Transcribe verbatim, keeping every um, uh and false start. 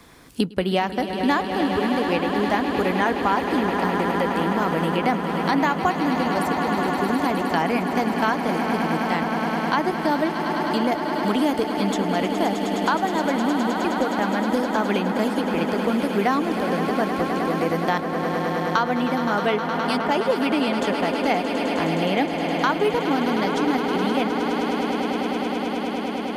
இப்படியாக நாட்கள் உருண்ட வேளையில்தான் ஒரு நாள் பார்க்கில் உட்கார்ந்திருந்த தேம்மாவணியிடம் அந்த அப்பார்ட்மெண்டில் வசிக்கும் ஒரு குறுங்காடிக்காரன் தன் காதலை தெரிவித்தான். அதற்கு அவள் இல்ல முடியாது என்று மறுக்க அவன் அவள் முன் முட்டி போட்டு அமர்ந்து அவளின் கையை பிடித்துக் கொண்டு விடாமல் தொடர்ந்து வற்புறுத்திக் கொண்டிருந்தான். அவனிடம் அவள் என் கையை விடு என்று கத்த அந்நேரம் அவளிடம் வந்த நச்சுனா கிணியன்